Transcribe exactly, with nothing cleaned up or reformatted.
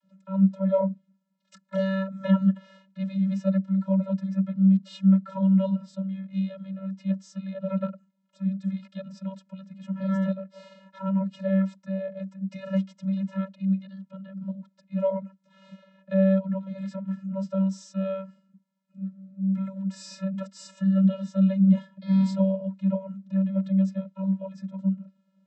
antar jag. Eh, men det är ju vissa republikaner, till exempel Mitch McConnell, som ju är minoritetsledare där. Så det är inte vilken senatspolitiker som helst heller. Han har krävt eh, ett direkt militärt ingripande mot Iran. Eh, och de är ju liksom någonstans eh, blodsdödsfiender sedan länge, U S A och Iran. Det hade varit en ganska allvarlig situation